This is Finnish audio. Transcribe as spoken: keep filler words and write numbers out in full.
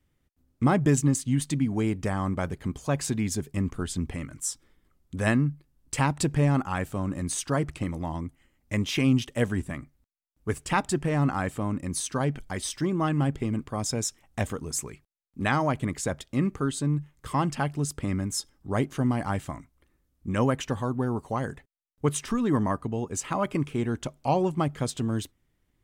My business used to be weighed down by the complexities of in-person payments. Then, Tap to Pay on iPhone and Stripe came along and changed everything. With Tap to Pay on iPhone and Stripe, I streamlined my payment process effortlessly. Now I can accept in-person, contactless payments right from my iPhone. No extra hardware required. What's truly remarkable is how I can cater to all of my customers